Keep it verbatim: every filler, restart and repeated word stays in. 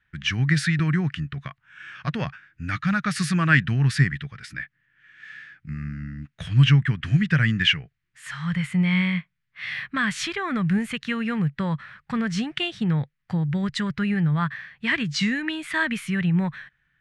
上下水道料金とか、あとはなかなか進まない道路整備とかですね。うーん、この状況どう見たらいいんでしょう。そうですね。まあ資料の分析を読むと、この人件費のこう膨張というのはやはり住民サービスよりも